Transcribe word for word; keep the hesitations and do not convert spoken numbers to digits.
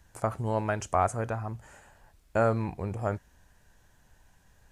einfach nur meinen Spaß heute haben ähm, und heute